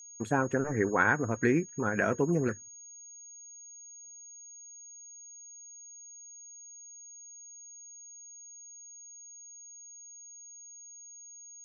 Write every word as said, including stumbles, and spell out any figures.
làm sao cho nó hiệu quả và hợp lý mà đỡ tốn nhân lực.